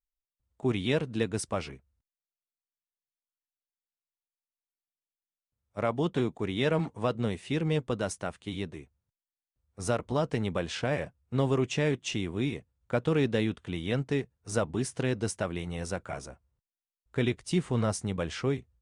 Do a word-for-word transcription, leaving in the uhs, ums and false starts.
Курьер для госпожи. Работаю курьером в одной фирме по доставке еды. Зарплата небольшая, но выручают чаевые, которые дают клиенты за быстрое доставление заказа. Коллектив у нас небольшой,